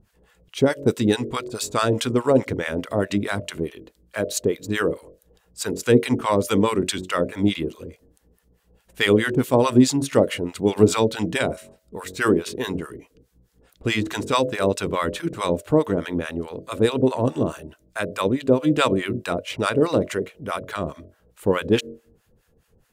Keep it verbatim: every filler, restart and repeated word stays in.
Check that the inputs assigned to the run command are deactivated at state zero, since they can cause the motor to start immediately. Failure to follow these instructions will result in death or serious injury. Please consult the Altivar two twelve programming manual available online at w w w dot schneider electric dot com for additional